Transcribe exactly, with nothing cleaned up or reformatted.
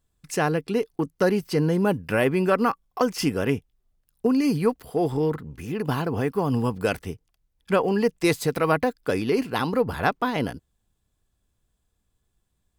चालकले उत्तरी चेन्नईमा ड्राइभिङ गर्न अल्छि गरे। उनले यो फोहोर, भिडभाड भएको अनुभव गर्थे र उनले त्यस क्षेत्रबाट कहिल्यै राम्रो भाडा पाएनन्।